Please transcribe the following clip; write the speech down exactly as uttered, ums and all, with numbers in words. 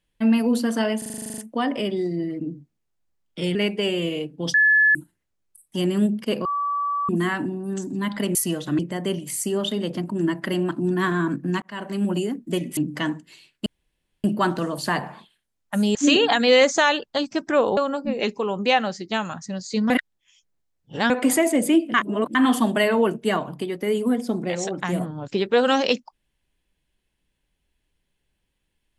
Me gusta, ¿sabes cuál? El, el de post- tiene un que una, un- una cremosa, mitad deliciosa y le echan como una crema, una, una carne molida, del me encanta. En cuanto lo sal. A mí, sí, a Sí, mí de sal, el que probó, uno que, el colombiano se llama, si no estoy mal. ¿Verdad? pero ¿qué es ese? Sí. Ah, no, ah, no, sombrero volteado. El que yo te digo es el sombrero Eso, ah, volteado. no, el que yo prefiero es el